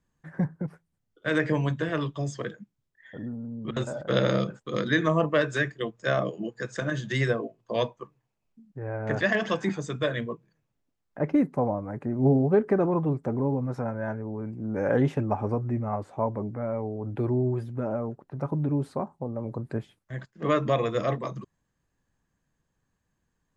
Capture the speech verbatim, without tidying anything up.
هذا كان منتهى القسوة يعني. بس ف... ال- فليل نهار بقى تذاكر وبتاع، وكانت سنة جديدة وتوتر. كانت يا في حاجات لطيفة صدقني برضه. اكيد طبعا اكيد، وغير كده برضو التجربه مثلا يعني، وعيش اللحظات دي مع اصحابك بقى، والدروس بقى، وكنت بتاخد دروس صح ولا ما كنتش؟ أنا كنت ببات بره ده أربع دروس.